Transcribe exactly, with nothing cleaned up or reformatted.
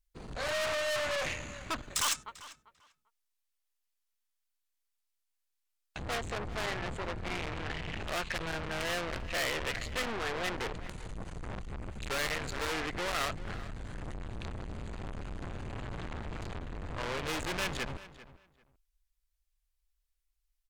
Yes, I'm playing this little game. Walking on the railroad track. It's extremely windy. Train's ready to go out. Oh, it needs an engine.